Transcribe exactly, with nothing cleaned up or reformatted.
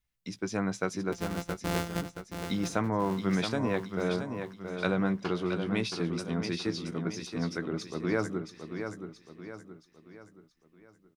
I specjalne stacje, specjalne stacje, specjalne stacje. I samo I wymyślenie, samo jak te wymyślenie, jak te elementy rozłożyć w mieście w istniejącej sieci wobec istniejącego rozkładu jazdy.